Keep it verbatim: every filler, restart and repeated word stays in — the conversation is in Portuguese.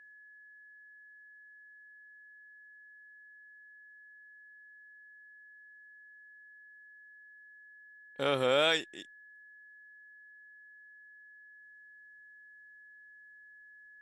Aham. e-